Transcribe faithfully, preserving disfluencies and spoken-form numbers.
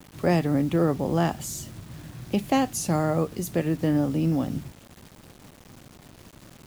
bread are endurable less. A fat sorrow is better than a lean one.